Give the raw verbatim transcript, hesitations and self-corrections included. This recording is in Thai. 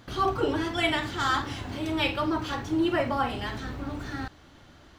ขอบคุณมากเลยนะคะถ้ายังไงก็มาพักที่นี่บ่อยๆนะคะคุณลูกค้า